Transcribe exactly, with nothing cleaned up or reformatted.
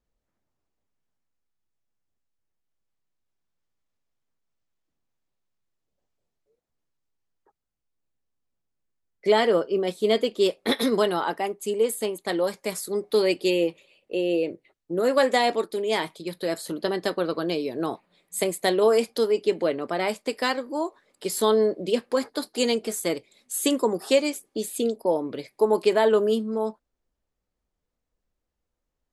Claro, imagínate que, bueno, acá en Chile se instaló este asunto de que eh, no igualdad de oportunidades, que yo estoy absolutamente de acuerdo con ello, no. Se instaló esto de que, bueno, para este cargo, que son diez puestos, tienen que ser cinco mujeres y cinco hombres, como que da lo mismo.